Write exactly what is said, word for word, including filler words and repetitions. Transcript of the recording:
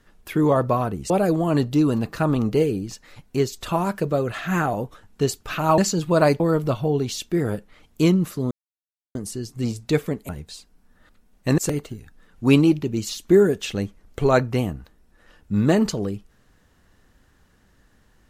through our bodies. What I want to do in the coming days is talk about how this power, this is what I power of the Holy Spirit influences these different lives. And I say to you, we need to be spiritually plugged in, mentally